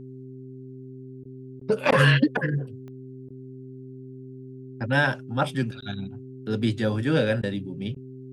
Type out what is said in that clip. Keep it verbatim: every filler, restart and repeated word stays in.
Karena Mars juga lebih jauh juga kan dari bumi.